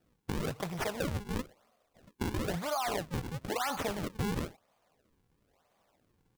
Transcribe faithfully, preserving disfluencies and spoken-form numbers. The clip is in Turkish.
Öbür ayet, Kur'an konuşuyor.